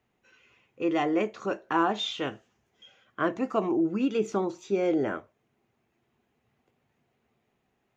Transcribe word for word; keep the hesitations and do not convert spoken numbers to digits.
Et la lettre H, un peu comme huile essentielle.